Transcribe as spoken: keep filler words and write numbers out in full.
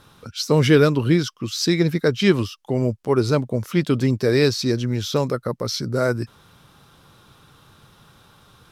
estão gerando riscos significativos, como, por exemplo, conflito de interesse e a diminuição da capacidade